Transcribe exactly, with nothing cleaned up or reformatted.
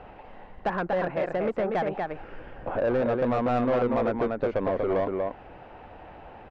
tähän perheeseen? Miten kävi? Elina, tämä meidän nuorimmainen tyttö sanoi silloin